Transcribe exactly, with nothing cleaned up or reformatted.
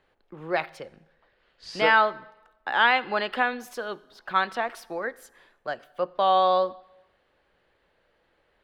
wrecked him. So, now, I when it comes to contact sports, like football,